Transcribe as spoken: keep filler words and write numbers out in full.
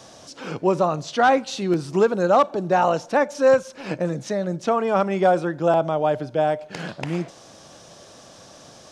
was on strike. She was living it up in Dallas, Texas, and in San Antonio. How many of you guys are glad my wife is back? I mean.